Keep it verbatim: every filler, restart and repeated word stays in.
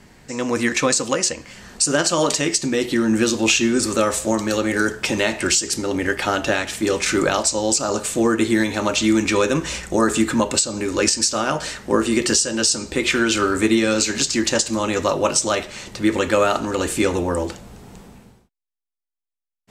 them with your choice of lacing. So that's all it takes to make your invisible shoes with our four millimeter Connect or six millimeter Contact Feel True outsoles. I look forward to hearing how much you enjoy them, or if you come up with some new lacing style, or if you get to send us some pictures or videos or just your testimonial about what it's like to be able to go out and really feel the world.